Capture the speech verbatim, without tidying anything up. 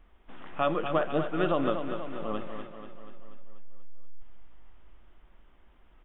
How much wetness there is on them.